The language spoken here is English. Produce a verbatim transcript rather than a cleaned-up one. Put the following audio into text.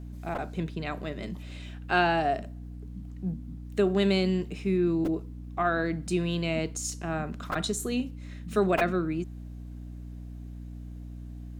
uh, pimping out women. Uh, the women who are doing it um, consciously for whatever reason